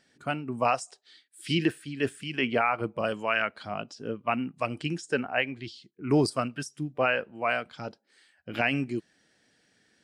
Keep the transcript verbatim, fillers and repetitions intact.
können. Du warst viele, viele, viele Jahre bei Wirecard. Äh, wann wann ging es denn eigentlich los? Wann bist du bei Wirecard reingerutscht?